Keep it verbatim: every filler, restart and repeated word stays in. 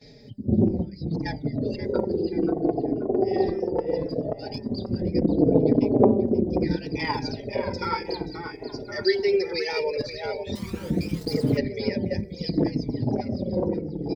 Everything that we have on this house is the epitome of that.